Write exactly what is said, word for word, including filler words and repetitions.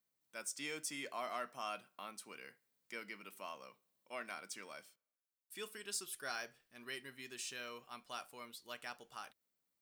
That's D O T R R pod on Twitter. Go give it a follow. Or not, it's your life. Feel free to subscribe and rate and review the show on platforms like Apple Podcasts.